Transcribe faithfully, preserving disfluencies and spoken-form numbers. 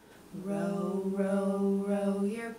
Row, row, row your